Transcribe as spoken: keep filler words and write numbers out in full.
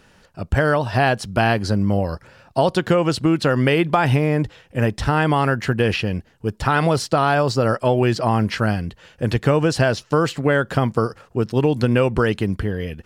Apparel, hats, bags, and more. Alta-Covas boots are made by hand in a time-honored tradition with timeless styles that are always on trend. And Tecovas has first wear comfort with little to no break-in period.